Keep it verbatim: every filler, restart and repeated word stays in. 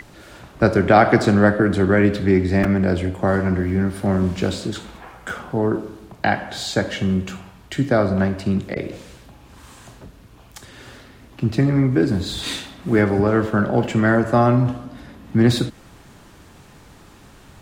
that their dockets and records are ready to be examined as required under Uniform Justice Court Act Section two thousand nineteen A. Continuing business. We have a letter for an ultramarathon municipal